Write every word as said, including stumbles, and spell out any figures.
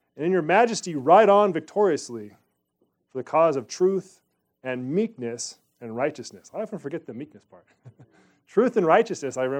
And in your majesty ride on victoriously for the cause of truth and meekness and righteousness. I often forget the meekness part. Truth and righteousness, I remember